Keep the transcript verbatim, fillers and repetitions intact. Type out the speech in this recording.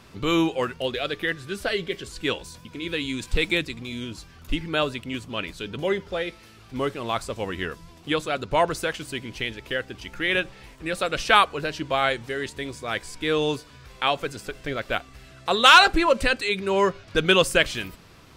Boo, or all the other characters. This is how you get your skills. You can either use tickets, you can use T P medals, you can use money. So the more you play, the more you can unlock stuff over here. You also have the barber section, so you can change the character that you created. And you also have the shop, which lets you buy various things like skills, outfits, and things like that. A lot of people tend to ignore the middle section.